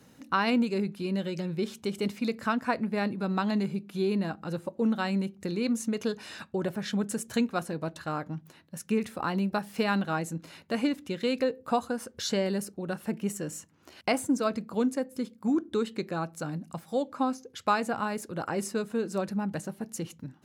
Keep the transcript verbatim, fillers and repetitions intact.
einige Hygieneregeln wichtig, denn viele Krankheiten werden über mangelnde Hygiene, also verunreinigte Lebensmittel oder verschmutztes Trinkwasser übertragen. Das gilt vor allen Dingen bei Fernreisen. Da hilft die Regel, koch es, schäle es oder vergiss es. Essen sollte grundsätzlich gut durchgegart sein. Auf Rohkost, Speiseeis oder Eiswürfel sollte man besser verzichten.